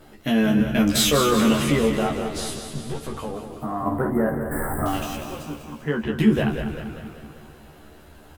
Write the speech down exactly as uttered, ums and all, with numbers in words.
and and serve in a field that was difficult, uh, but yet uh, she wasn't prepared to do that.